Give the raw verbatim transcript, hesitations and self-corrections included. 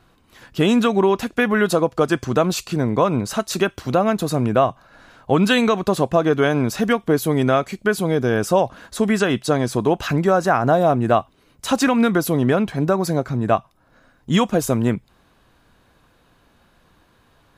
개인적으로 택배 분류 작업까지 부담시키는 건 사측의 부당한 처사입니다. 언제인가부터 접하게 된 새벽 배송이나 퀵배송에 대해서 소비자 입장에서도 반겨하지 않아야 합니다. 차질 없는 배송이면 된다고 생각합니다. 이오팔삼 님.